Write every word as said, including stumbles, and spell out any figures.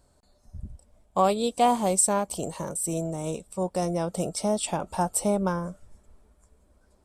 我依家喺沙田行善里，附近有停車場泊車嗎